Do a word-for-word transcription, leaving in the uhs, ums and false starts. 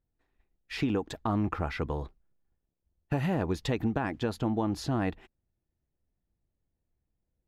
She looked uncrushable. Her hair was taken back just on one side,